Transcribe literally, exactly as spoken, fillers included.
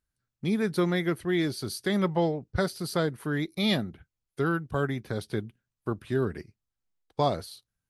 Needed's omega three is sustainable, pesticide-free, and third-party tested for purity. Plus,